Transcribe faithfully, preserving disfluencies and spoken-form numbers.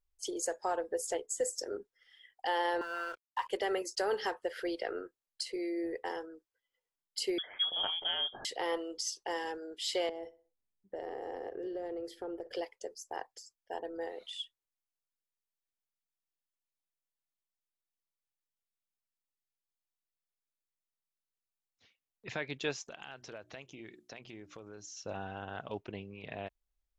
universities are part of the state system, um, academics don't have the freedom to um, to and um, share the learnings from the collectives that that emerge. If I could just add to that, thank you, thank you for this uh, opening uh,